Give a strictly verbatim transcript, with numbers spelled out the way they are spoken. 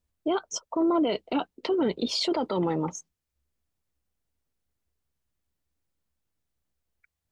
いや、そこまで、いや、多分一緒だと思います。